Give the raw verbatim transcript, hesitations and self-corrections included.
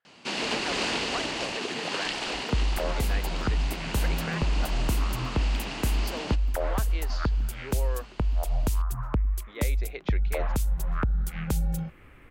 To hit your kids.